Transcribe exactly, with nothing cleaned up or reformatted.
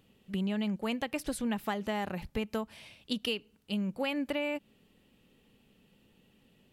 opinión en cuenta, que esto es una falta de respeto y que encuentre